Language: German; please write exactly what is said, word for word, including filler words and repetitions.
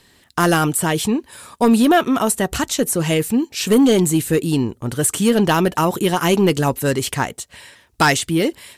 Alarmzeichen: Um jemandem aus der Patsche zu helfen, schwindeln Sie für ihn und riskieren damit auch Ihre eigene Glaubwürdigkeit. Beispiel: